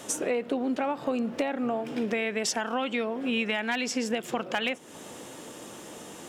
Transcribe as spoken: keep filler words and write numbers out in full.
Eh, tuvo un trabajo interno de desarrollo y de análisis de fortaleza